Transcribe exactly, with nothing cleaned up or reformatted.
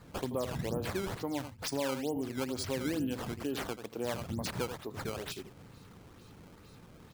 туда, по российскому. Слава Богу, с благословения Святейшего Патриарха Московского Патриаршего.